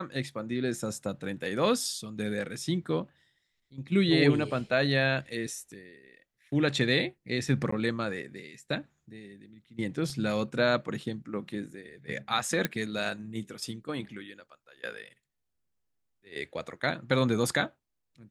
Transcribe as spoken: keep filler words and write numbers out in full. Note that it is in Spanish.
expandibles hasta treinta y dos, son D D R cinco. Incluye Uy. una pantalla este, Full H D, es el problema de, de esta, de, de mil quinientos. La otra, por ejemplo, que es de, de Acer, que es la Nitro cinco, incluye una pantalla de, de cuatro K, perdón, de dos K.